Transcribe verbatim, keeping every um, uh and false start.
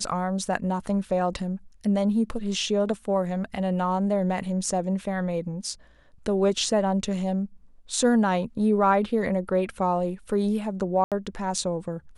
arms that nothing failed him. And then he put his shield afore him, and anon there met him seven fair maidens. The which said unto him, Sir knight, ye ride here in a great folly, for ye have the water to pass over.